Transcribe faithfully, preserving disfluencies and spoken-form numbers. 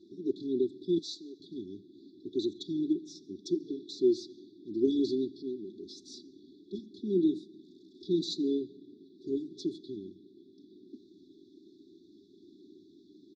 the kind of personal care because of targets and tick boxes and rising appointment lists. That kind of personal, proactive care